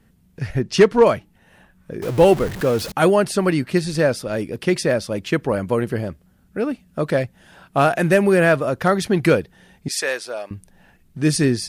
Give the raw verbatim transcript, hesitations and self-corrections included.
Chip Roy, Boebert goes, I want somebody who kisses ass like, kicks ass like Chip Roy. I'm voting for him. Really? Okay. Uh, and then we're going to have uh, Congressman Good. He says, um, this is